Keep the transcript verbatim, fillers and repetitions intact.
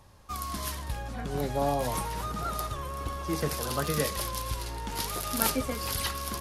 ini go cheese set, nambah cheese set. Nambah cheese set.